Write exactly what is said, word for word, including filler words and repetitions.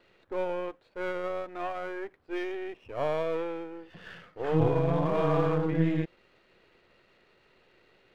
Gott verneigt sich all vor mir.